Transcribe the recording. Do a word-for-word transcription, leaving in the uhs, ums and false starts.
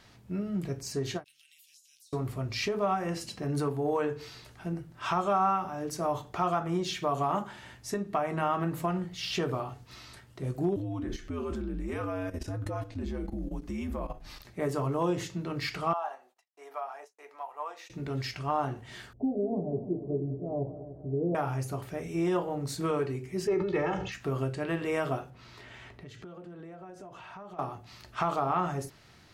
letztlich eine Manifestation von Shiva ist, denn sowohl Hara als auch Parameshvara sind Beinamen von Shiva. Der Guru, der spirituelle Lehrer, ist ein göttlicher Guru, Deva. Er ist auch leuchtend und strahlend. Deva heißt eben auch leuchtend und strahlend. Guru heißt übrigens auch Lehrer, heißt auch verehrungswürdig, ist eben der spirituelle Lehrer. Der spirituelle Lehrer ist auch Hara. Hara heißt